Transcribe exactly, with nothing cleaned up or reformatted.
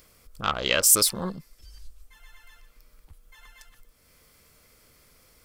Ah, yes, this one.